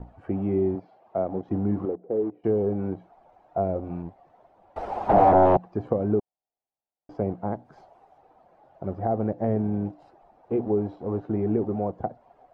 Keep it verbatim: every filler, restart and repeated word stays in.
for years. Um, obviously moved locations, um, and just for a little same acts. And obviously having the ends, it was obviously a little bit more attached